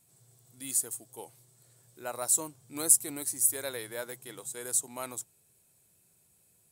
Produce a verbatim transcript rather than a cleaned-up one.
Dice Foucault, la razón no es que no existiera la idea de que los seres humanos